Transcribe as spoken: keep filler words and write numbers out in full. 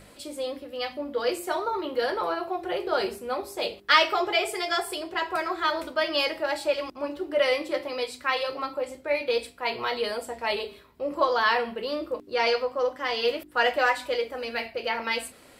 que vinha com dois, se eu não me engano, ou eu comprei dois, não sei. Aí comprei esse negocinho pra pôr no ralo do banheiro, que eu achei ele muito grande, eu tenho medo de cair alguma coisa e perder, tipo, cair uma aliança, cair um colar, um brinco, e aí eu vou colocar ele, fora que eu acho que ele também vai pegar mais